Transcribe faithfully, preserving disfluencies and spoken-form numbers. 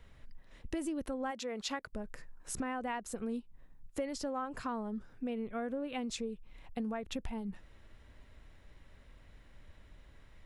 Busy with the ledger and checkbook, smiled absently, finished a long column, made an orderly entry, and wiped her pen.